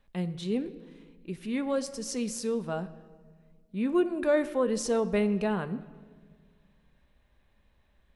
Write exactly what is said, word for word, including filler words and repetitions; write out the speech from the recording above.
And Jim, if you was to see silver, you wouldn't go for to sell Ben Gunn.